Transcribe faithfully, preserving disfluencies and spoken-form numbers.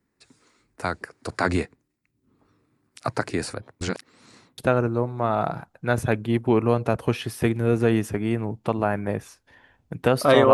tak to tak je. A taký je svet. Že اشتغل اللي هم ناس هتجيبه اللي هو انت هتخش السجن ده زي سجين وتطلع الناس. انت يا اسطى ايوه